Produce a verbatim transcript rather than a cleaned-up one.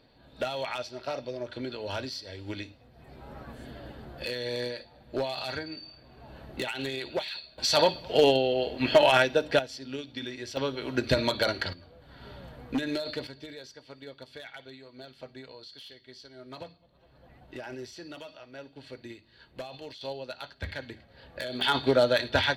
dhaawacaasna qaar badan oo kamid ah oo halis yahay wali ee waa arin yaani wax sabab oo muxuu ahay dadkaasi loo dilay iyo sabab ay u dhintaan ma garan karno nin meel cafeteria iska fadhiyo kafee cabayo meel fadhiyo oo iska sheekeysanayo nabad yaani si nabad ah meel ku fadhiyo baabuur soo wada agta ka dhig maxaan ku yiraahdaa inta